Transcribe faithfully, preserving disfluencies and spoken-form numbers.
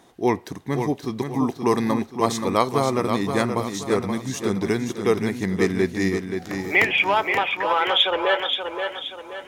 Ol türkmen hopsuzlyk gulluklaryndan başgalar dağlaryny eýän başçylaryny güýçlendirendiklerini hem belledi. Men şu wagt Moskwany